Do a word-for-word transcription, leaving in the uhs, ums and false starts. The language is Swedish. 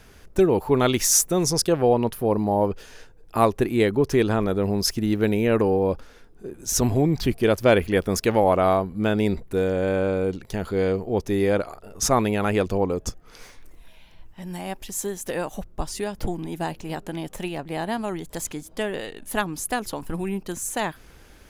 Då, journalisten som ska vara något form av alter ego till henne, där hon skriver ner då som hon tycker att verkligheten ska vara, men inte kanske återger sanningarna helt och hållet. Nej, precis. Jag hoppas ju att hon i verkligheten är trevligare än vad Rita Skeeter framställs som, för hon är ju inte särskilt